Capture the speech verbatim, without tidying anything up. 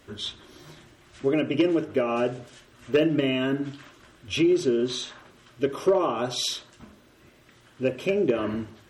We're going to begin with God, then man, Jesus, the cross, the kingdom,